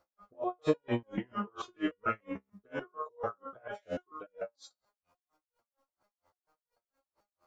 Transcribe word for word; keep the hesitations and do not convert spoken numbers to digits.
while attending the University of Maine, Bennett required a passion for dance.